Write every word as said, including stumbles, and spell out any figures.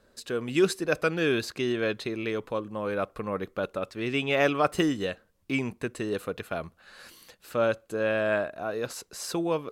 Just i detta nu skriver till Leopold Neurath på NordicBet att vi ringer elva tio, inte tio fyrtiofem. För att eh, jag sov